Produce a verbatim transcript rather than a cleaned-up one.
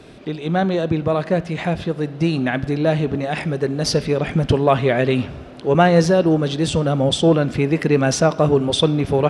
للإمام أبي البركات حافظ الدين عبد الله بن أحمد النسفي رحمة الله عليه. وما يزال مجلسنا موصولا في ذكر ما ساقه المصنف رحمه